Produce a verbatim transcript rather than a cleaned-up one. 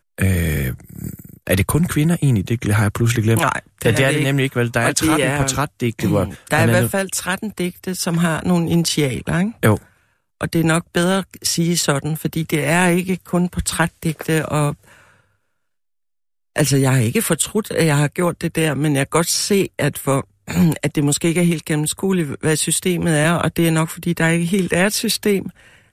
Øh, er det kun kvinder egentlig? Det har jeg pludselig glemt. Nej, det, ja, det er det, det nemlig ikke, vel? Der er tretten er, portrætdigte. Mm, der er i hvert fald tretten digte, som har nogle initialer, ikke? Jo. Og det er nok bedre at sige sådan, fordi det er ikke kun portrætdigte, og altså, jeg har ikke fortrudt, at jeg har gjort det der, men jeg kan godt se, at, for, at det måske ikke er helt gennemskueligt, hvad systemet er, og det er nok, fordi der ikke helt er et system.